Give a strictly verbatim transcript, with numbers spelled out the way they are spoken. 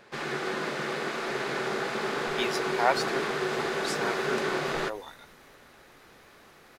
He is a pastor from Sanford, North Carolina.